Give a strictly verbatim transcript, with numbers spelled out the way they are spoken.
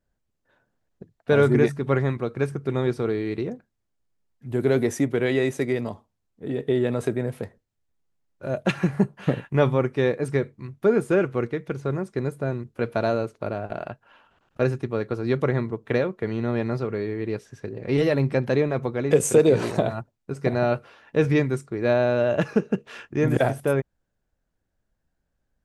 Pero Así que crees que, por ejemplo, ¿crees que tu novio sobreviviría? yo creo que sí, pero ella dice que no. Ella, ella no se tiene fe. Ah, no, porque es que mm, puede ser, porque hay personas que no están preparadas para, para ese tipo de cosas. Yo, por ejemplo, creo que mi novia no sobreviviría si se llega. Y a ella le encantaría un ¿En apocalipsis, pero es que serio? yo digo, no, es que no, es bien descuidada, bien Ya. despistada.